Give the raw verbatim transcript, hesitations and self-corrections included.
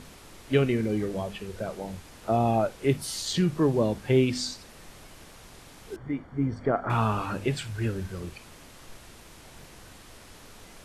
You don't even know you're watching it that long. Uh, it's super well paced. The, these guys, ah, it's really, really good.